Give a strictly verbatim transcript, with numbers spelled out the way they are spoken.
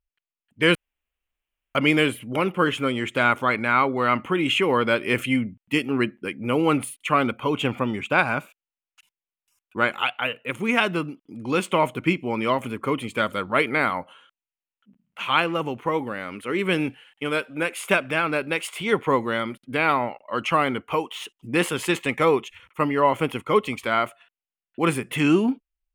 There's I mean, there's one person on your staff right now where I'm pretty sure that if you didn't re like, no one's trying to poach him from your staff. Right? I I if we had to list off the people on the offensive coaching staff that right now, high level programs or even, you know, that next step down, that next tier programs down are trying to poach this assistant coach from your offensive coaching staff. What is it, two?